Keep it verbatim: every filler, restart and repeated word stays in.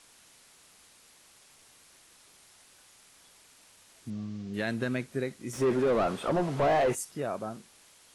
Hmm, yani demek direkt izleyebiliyorlarmış. Ama bu bayağı eski ya, ben